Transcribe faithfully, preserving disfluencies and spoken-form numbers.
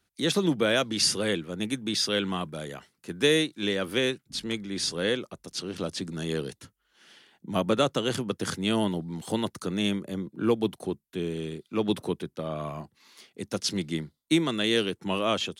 יש לנו בעיה בישראל, ואני אגיד בישראל מה הבעיה. כדי לייבא צמיג לישראל, אתה צריך להציג ניירת. מעבדת הרכב בטכניון או במכון התקנים, הם לא בודקות, לא בודקות את, ה, את הצמיגים. אם הניירת מראה שאת